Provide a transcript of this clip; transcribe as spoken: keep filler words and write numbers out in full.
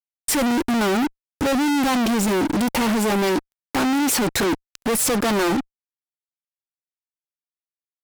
बोसोरनि उनाव प्रवीण गांधीजों दिथा होजानाय तामिल सावथुन यक्षगानआव